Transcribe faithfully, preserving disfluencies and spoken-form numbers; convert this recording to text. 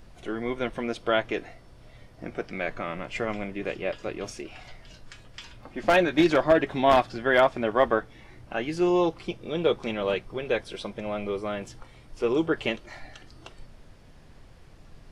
to remove them from this bracket and put them back on. Not sure how I'm going to do that yet, but you'll see. If you find that these are hard to come off, because very often they're rubber, uh, use a little window cleaner like Windex or something along those lines. It's a lubricant.